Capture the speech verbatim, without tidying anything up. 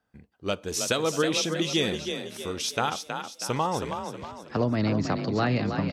Let the Let celebration, celebration begin. begin. First stop, Somalia. Hello, my name is Abdullah. I'm from